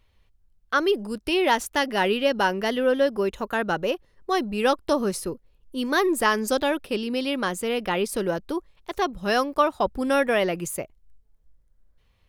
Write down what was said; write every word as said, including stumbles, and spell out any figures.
আমি গোটেই ৰাস্তা গাড়ীৰে বাংগালোৰলৈ গৈ থকাৰ বাবে মই বিৰক্ত হৈছোঁ! ইমান যান জঁট আৰু খেলিমেলিৰ মাজেৰে গাড়ী চলোৱাটো এটা ভয়ংকৰ সপোনৰ দৰে লাগিছে!